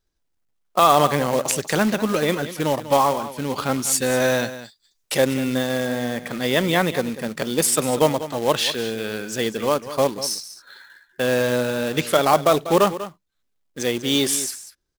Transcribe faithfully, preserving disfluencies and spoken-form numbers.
اه ما كان هو اصل الكلام ده كله ايام ألفين وأربعة و2005. كان آه، كان ايام يعني كان كان كان لسه الموضوع ما اتطورش آه، زي دلوقتي خالص. آه، ليك في العاب بقى الكوره زي بيس